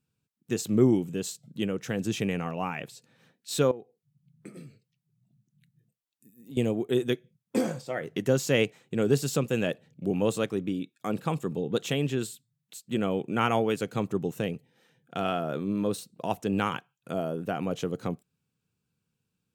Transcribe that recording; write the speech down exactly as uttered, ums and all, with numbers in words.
this move, this, you know, transition in our lives. So, you know, the, sorry, it does say, you know, this is something that will most likely be uncomfortable, but change is, you know, not always a comfortable thing. Uh, most often not uh, that much of a comfort.